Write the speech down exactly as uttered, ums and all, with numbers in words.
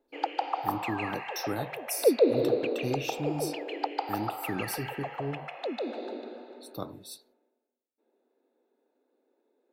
and to write tracts, interpretations, and philosophical studies.